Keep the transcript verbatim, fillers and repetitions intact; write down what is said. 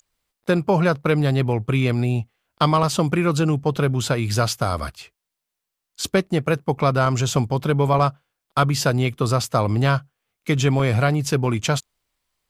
Ten pohľad pre mňa nebol príjemný a mala som prirodzenú potrebu sa ich zastávať. Spätne predpokladám, že som potrebovala, aby sa niekto zastal mňa, keďže moje hranice boli často